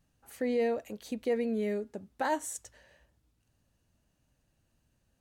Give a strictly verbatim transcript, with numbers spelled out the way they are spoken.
for you and keep giving you the best